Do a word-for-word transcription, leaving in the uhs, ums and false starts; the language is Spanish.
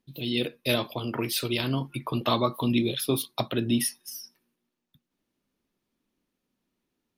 El taller era Juan Ruiz Soriano y contaba con diversos aprendices.